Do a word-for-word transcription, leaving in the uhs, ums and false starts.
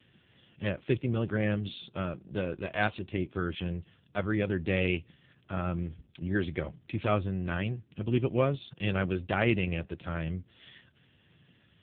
Yeah, fifty milligrams, uh, the, the acetate version, every other day um, years ago, two thousand nine, I believe it was, and I was dieting at the time.